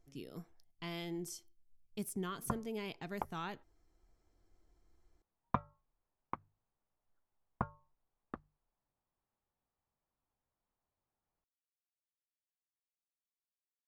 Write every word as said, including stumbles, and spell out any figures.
you. And it's not something I ever thought